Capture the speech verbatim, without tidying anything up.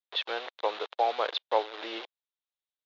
from the format is probably